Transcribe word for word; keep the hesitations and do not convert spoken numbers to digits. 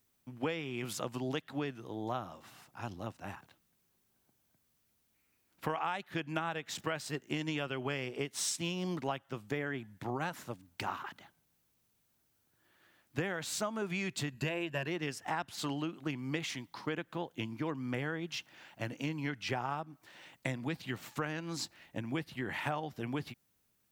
waves of liquid love. I love that. For I could not express it any other way. It seemed like the very breath of God. There are some of you today that it is absolutely mission critical in your marriage and in your job and with your friends and with your health and with